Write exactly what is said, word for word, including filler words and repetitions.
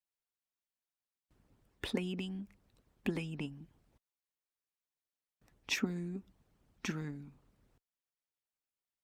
pleading, bleeding, true, drew,